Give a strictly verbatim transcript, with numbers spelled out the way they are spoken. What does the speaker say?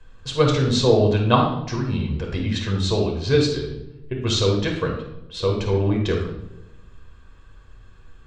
This Western soul did not dream that the Eastern soul existed. It was so different, so totally different.